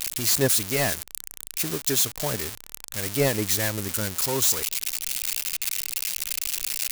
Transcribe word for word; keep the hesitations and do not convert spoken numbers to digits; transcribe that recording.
He sniffed again. She looked disappointed, and again examined the gun closely.